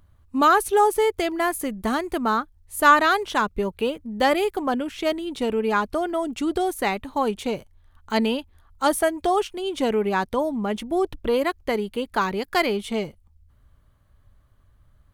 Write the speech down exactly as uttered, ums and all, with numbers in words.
માસ્લોઝે તેમના સિદ્ધાંતમાં સારાંશ આપ્યો કે દરેક મનુષ્યની જરૂરિયાતોનો જુદો સેટ હોય છે અને અસંતોષની જરૂરિયાતો મજબૂત પ્રેરક તરીકે કાર્ય કરે છે.